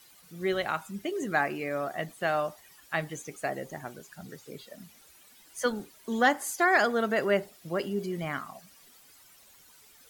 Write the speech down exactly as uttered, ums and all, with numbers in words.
really awesome things about you. And so I'm just excited to have this conversation. So let's start a little bit with what you do now.